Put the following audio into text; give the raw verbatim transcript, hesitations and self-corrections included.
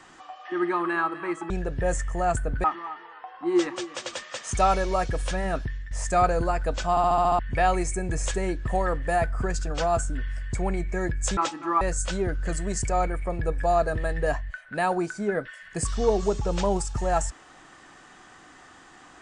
Here we go now, the bass being the best class, the best. Yeah. Started like a fam, started like a pop. Bally's in the state, quarterback Christian Rossi. twenty thirteen, best year, cause we started from the bottom and uh, now we here. The school with the most class.